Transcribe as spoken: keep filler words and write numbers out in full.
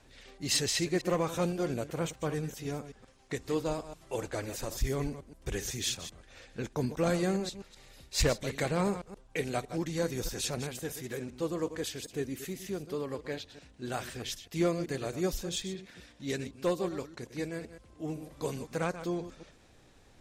y se sigue trabajando en la transparencia que toda organización precisa. El compliance se aplicará en la curia diocesana, es decir, en todo lo que es este edificio, en todo lo que es la gestión de la diócesis y en todos los que tienen un contrato